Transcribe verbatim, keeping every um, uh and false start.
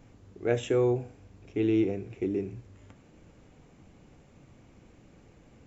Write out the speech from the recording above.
Rachelle Kelley and Caitlynn